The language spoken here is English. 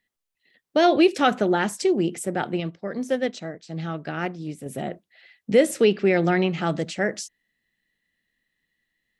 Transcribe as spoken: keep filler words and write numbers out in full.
Well, we've talked the last two weeks about the importance of the church and how God uses it. This week, we are learning how the church